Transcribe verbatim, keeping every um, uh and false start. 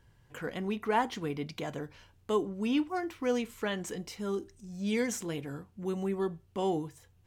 and we graduated together, but we weren't really friends until years later when we were both